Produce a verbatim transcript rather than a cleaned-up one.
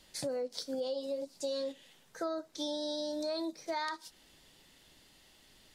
for creative thing, cooking and craft.